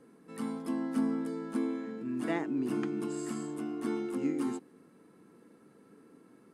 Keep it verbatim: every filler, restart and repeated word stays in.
And that means